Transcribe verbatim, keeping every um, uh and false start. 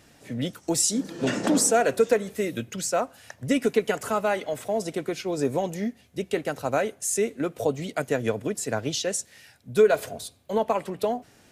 public aussi. Donc tout ça, la totalité de tout ça, dès que quelqu'un travaille en France, dès que quelque chose est vendu, dès que quelqu'un travaille, c'est le produit intérieur brut, c'est la richesse de la France. On en parle tout le temps.